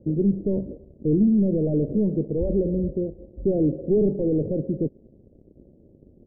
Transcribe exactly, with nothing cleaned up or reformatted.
el grito, el himno de la legión, que probablemente sea el cuerpo del ejército